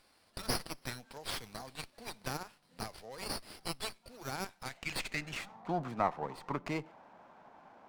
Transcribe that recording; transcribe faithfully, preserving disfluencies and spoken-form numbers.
Tanto que tem um profissional de cuidar da voz e de curar aqueles que têm distúrbios na voz. Porque